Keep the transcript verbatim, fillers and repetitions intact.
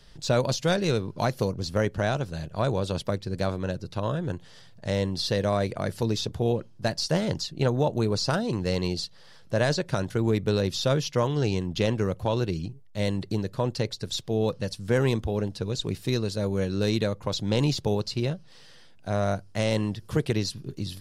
So Australia, I thought, was very proud of that. I was. I spoke to the government at the time and and said I, I fully support that stance. You know, what we were saying then is that as a country we believe so strongly in gender equality, and in the context of sport that's very important to us. We feel as though we're a leader across many sports here, uh, and cricket is is